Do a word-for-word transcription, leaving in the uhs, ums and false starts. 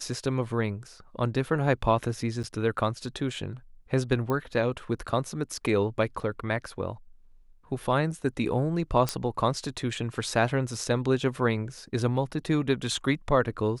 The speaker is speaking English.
system of rings, on different hypotheses as to their constitution, has been worked out with consummate skill by Clerk Maxwell, who finds that the only possible constitution for Saturn's assemblage of rings is a multitude of discrete particles